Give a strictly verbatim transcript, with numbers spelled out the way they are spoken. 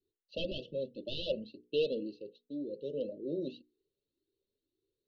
Samas muutub äärmiselt keeruliseks tuua turule uusi